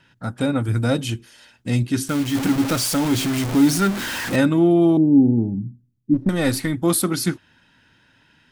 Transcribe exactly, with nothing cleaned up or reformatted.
até, na verdade, em questão de tributação, esse tipo de coisa, é no I C M S, que é o Imposto sobre